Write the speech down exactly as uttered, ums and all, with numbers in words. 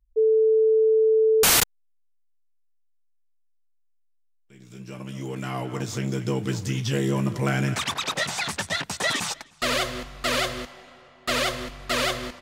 Ladies and gentlemen, you are now witnessing the dopest D J on the planet.